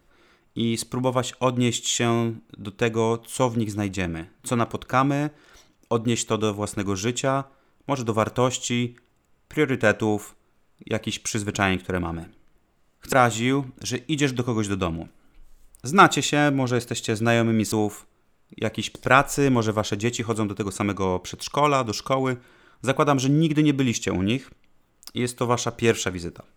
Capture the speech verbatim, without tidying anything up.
i spróbować odnieść się do tego, co w nich znajdziemy, co napotkamy, odnieść to do własnego życia, może do wartości, priorytetów, jakichś przyzwyczajeń, które mamy. Wraził, że idziesz do kogoś do domu. Znacie się, może jesteście znajomymi słów jakiejś pracy, może wasze dzieci chodzą do tego samego przedszkola, do szkoły. Zakładam, że nigdy nie byliście u nich i jest to wasza pierwsza wizyta.